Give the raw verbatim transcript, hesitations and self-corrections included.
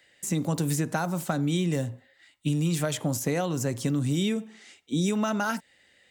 Assim, enquanto eu visitava a família em Lins Vasconcelos, aqui no Rio, e uma marca